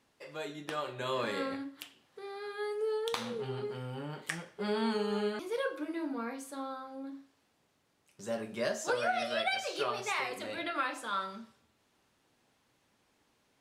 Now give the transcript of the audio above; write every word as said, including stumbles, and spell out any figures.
But you don't know it. Um, mm, mm, mm, mm. Is it a Bruno Mars song? Is that a guess? Well, or you, is you like have to give me that. Statement? It's a Bruno Mars song.